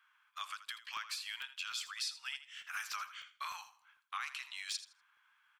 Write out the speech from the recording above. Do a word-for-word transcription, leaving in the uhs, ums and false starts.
of a duplex unit just recently, and I thought, oh, I can use